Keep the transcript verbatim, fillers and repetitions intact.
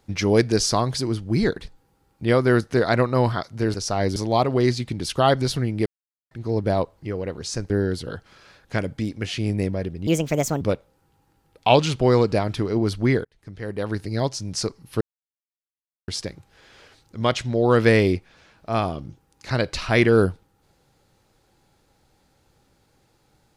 enjoyed this song because it was weird. You know, there's there I don't know how there's a size. There's a lot of ways you can describe this one. You can get technical about, you know, whatever synthers or kind of beat machine they might have been using for this one. But I'll just boil it down to it was weird compared to everything else. And so for Sting, much more of a um, kind of tighter